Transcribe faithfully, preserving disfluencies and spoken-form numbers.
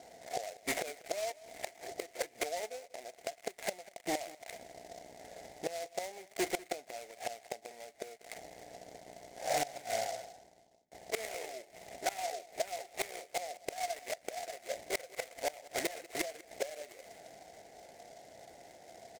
Because, well, it's adorable and it's actually kind of smart. Now, if only Super Sentai would have something like this. Ew! No! No! Ew! Oh, bad idea! Bad idea! Ew! Ew! No! Forget it! Forget it! Bad idea!